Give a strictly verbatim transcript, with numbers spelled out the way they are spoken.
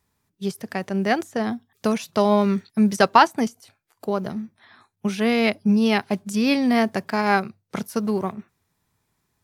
Есть такая тенденция, то, что безопасность кода уже не отдельная такая процедура.